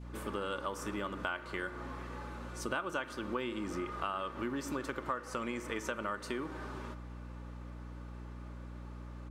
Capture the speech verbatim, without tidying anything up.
for the L C D on the back here. So that was actually way easy. Uh, we recently took apart Sony's A seven R two.